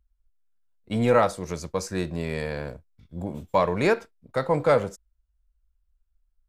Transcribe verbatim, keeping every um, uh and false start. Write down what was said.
И не раз уже за последние пару лет. Как вам кажется?